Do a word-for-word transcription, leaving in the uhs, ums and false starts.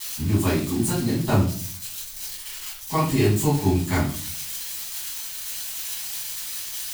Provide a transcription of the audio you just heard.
như vậy cũng rất nhẫn tâm. Quang Thiện vô cùng cảm